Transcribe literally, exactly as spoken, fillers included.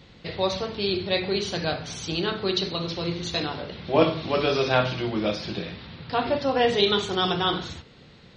Poslati preko Isaga sina koji će blagosloviti sve narode. What what does this have to do with us today? Kakve to veze ima sa nama danas?